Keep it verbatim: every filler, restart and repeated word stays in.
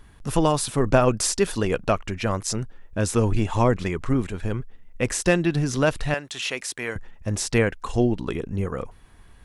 The philosopher bowed stiffly at Doctor Johnson, as though he hardly approved of him, extended his left hand to Shakespeare, and stared coldly at Nero.